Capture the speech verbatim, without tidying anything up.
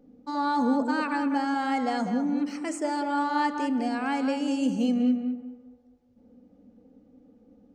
الله أعمالهم حسرات عليهم